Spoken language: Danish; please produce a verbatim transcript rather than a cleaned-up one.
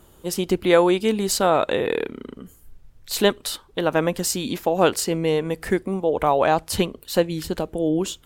jeg siger, det bliver jo ikke lige så øh, slemt, eller hvad man kan sige, i forhold til med, med køkken, hvor der jo er ting, service, der bruges.